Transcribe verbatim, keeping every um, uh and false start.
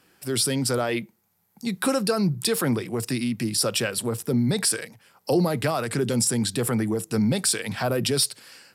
There's things that I you could have done differently with the E P, such as with the mixing. Oh my God, I could have done things differently with the mixing had I just